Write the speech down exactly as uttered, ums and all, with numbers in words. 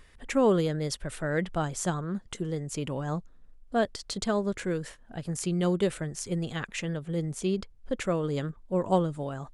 Petroleum is preferred by some to linseed oil, but to tell the truth, I can see no difference in the action of linseed, petroleum, or olive oil.